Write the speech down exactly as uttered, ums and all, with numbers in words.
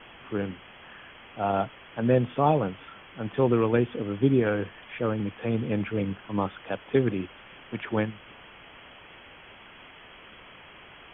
grim. Uh, and then silence until the release of a video showing the team entering Hamas captivity, which went